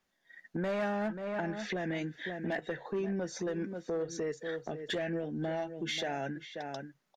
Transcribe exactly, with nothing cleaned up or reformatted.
Mayar and Fleming met the Hui Muslim forces of General Ma Hushan.